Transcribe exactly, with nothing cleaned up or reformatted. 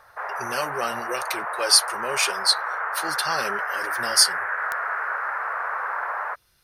and now run Rocket Quest Promotions full-time out of Nelson.